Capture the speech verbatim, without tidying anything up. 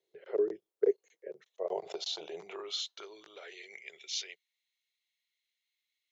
He hurried back and found the cylinder still lying in the same.